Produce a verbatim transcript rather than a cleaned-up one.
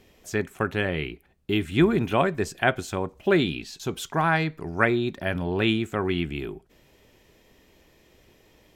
That's it for today. If you enjoyed this episode, please subscribe, rate, and leave a review.